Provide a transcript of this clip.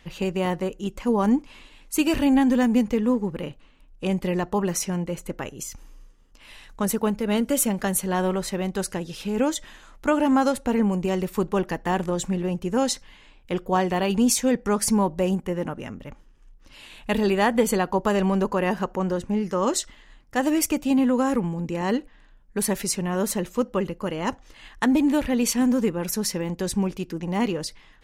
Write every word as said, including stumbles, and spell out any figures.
tragedia de Itaewon, sigue reinando el ambiente lúgubre entre la población de este país. Consecuentemente, se han cancelado los eventos callejeros programados para el Mundial de Fútbol Qatar dos mil veintidós, el cual dará inicio el próximo veinte de noviembre. En realidad, desde la Copa del Mundo Corea-Japón dos mil dos, cada vez que tiene lugar un mundial, los aficionados al fútbol de Corea han venido realizando diversos eventos multitudinarios